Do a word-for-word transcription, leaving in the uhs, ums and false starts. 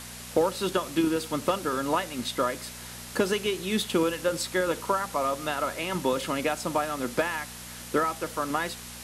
Horses don't do this when thunder and lightning strikes because they get used to it. It doesn't scare the crap out of them out of ambush. When they got somebody on their back, they're out there for a nice